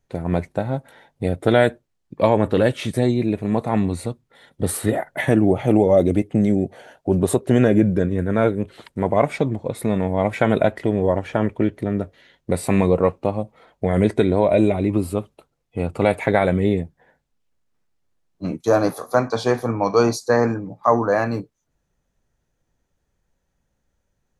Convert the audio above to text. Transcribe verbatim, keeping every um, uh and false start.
عملتها. هي طلعت، اه ما طلعتش زي اللي في المطعم بالظبط، بس هي حلوه حلوه وعجبتني و... واتبسطت منها جدا. يعني انا ما بعرفش اطبخ اصلا، وما بعرفش اعمل اكل، وما بعرفش اعمل كل الكلام ده. بس اما جربتها وعملت اللي هو قال عليه بالظبط، هي طلعت حاجه عالميه. م، يعني ف- فانت شايف الموضوع يستاهل المحاولة يعني؟